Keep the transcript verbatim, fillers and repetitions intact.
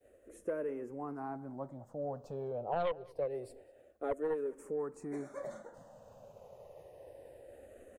study is one that I've been looking forward to, and all of the studies I've really looked forward to.